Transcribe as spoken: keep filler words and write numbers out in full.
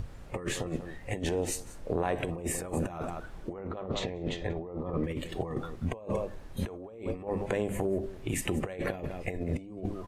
person and just lie to myself that we're gonna change and we're gonna make it work. But the way more painful is to break up and deal